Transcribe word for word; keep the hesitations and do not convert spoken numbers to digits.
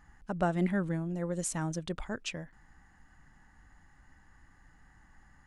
Above in her room there were the sounds of departure.